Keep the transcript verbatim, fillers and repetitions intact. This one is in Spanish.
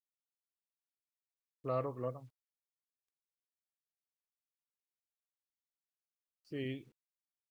Claro, claro. Sí,